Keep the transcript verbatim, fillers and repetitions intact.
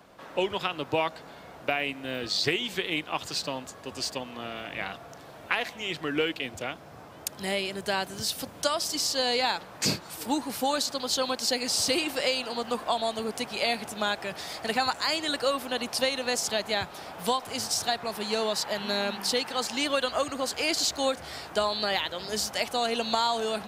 Ook nog aan de bak bij een uh, zeven-een achterstand. Dat is dan uh, ja, eigenlijk niet eens meer leuk, Inta. Nee, inderdaad. Het is een fantastisch uh, ja, vroege voorzet, om het zo maar te zeggen. zeven-een om het nog allemaal nog een tikje erger te maken. En dan gaan we eindelijk over naar die tweede wedstrijd. Ja, wat is het strijdplan van Joas? En uh, zeker als Leroy dan ook nog als eerste scoort, dan, uh, ja, dan is het echt al helemaal heel erg